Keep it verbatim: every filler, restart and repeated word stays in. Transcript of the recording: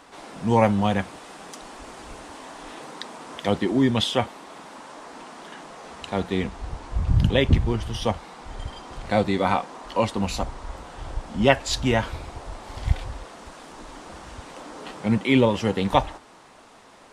nuoren maiden. Käytiin uimassa. Käytiin leikkipuistossa. Käytiin vähän ostamassa jätskiä. Ja nyt illalla syötiin kat.